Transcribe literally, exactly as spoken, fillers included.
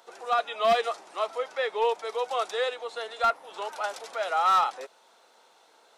Pro lado de nós, nós foi e pegou, pegou bandeira e vocês ligaram pro zão pra recuperar.